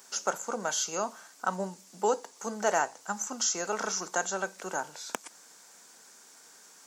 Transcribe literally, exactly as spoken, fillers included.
per formació amb un vot ponderat en funció dels resultats electorals.